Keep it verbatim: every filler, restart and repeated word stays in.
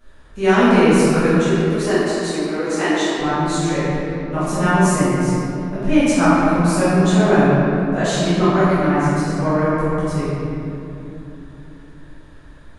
The ideas originally presented to her attention by Miss Tripp, not an hour since, appeared to have become so much her own that she did not recognise it as borrowed property.